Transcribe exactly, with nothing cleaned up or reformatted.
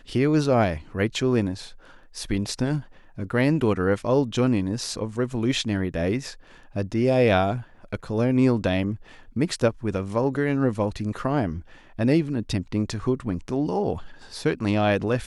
Here was I, Rachel Innes, spinster, a granddaughter of old John Innes of revolutionary days, a D A R, a colonial dame, mixed up with a vulgar and revolting crime, and even attempting to hoodwink the law. Certainly I had left